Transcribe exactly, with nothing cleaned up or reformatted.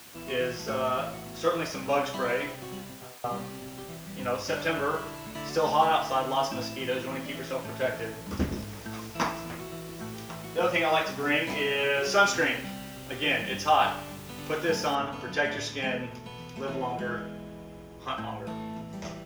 is uh, certainly some bug spray. Um, you know, September, still hot outside, lots of mosquitoes. You want to keep yourself protected. The other thing I like to bring is sunscreen. Again, it's hot. Put this on, protect your skin, live longer, hunt longer.